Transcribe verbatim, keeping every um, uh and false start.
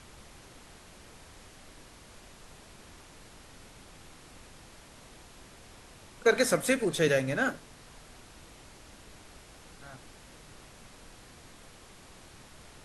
करके सबसे पूछे जाएंगे ना। हाँ।